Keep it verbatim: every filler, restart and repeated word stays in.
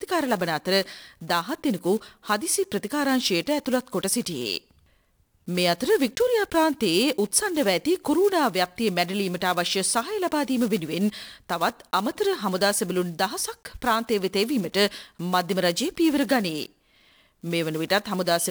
ප්‍රතිකාර ලබන අතර දහහක් දෙනෙකු හදිසි ප්‍රතිකාරාංශයට ඇතුළත් කොට සිටියේ. මේ අතර වික්ටෝරියා ප්‍රාන්තයේ උත්සන්නව ඇති කොරෝනා ව්‍යාප්තිය මැඩලීමට අවශ්‍ය සහාය ලබා දීම වෙනුවෙන් තවත් අමතර හමුදා සෙබළුන් දහසක් ප්‍රාන්තය වෙත එවීමට මධ්‍යම රජය පීවර ගනී. මේ වන විටත් හමුදා